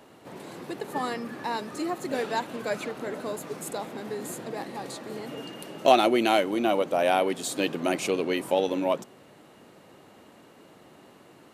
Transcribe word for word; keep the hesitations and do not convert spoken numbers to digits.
With the fine, um, do you have to go back and go through protocols with staff members about how it should be handled? Oh no, we know. We know what they are. We just need to make sure that we follow them right.